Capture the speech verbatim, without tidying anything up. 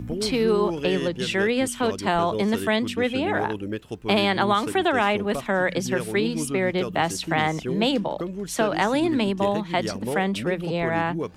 to a luxurious hotel in the French Riviera. And along for the ride with her is her free-spirited best friend, Mabel. So Ellie and Mabel head to the French Riviera,